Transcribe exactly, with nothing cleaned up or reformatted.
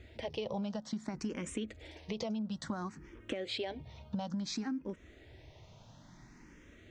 থাকে omega three fatty acid, vitamin B twelve, calcium, magnesium ও